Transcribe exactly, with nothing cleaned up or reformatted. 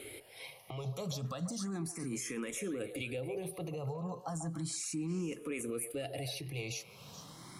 Мы также поддерживаем скорейшее начало переговоров по договору о запрещении производства расщепляющих.